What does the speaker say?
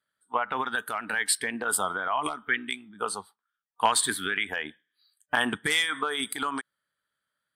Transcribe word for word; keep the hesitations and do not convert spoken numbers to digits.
whatever the contracts, tenders are there, all are pending because of cost is very high. And pay by kilometer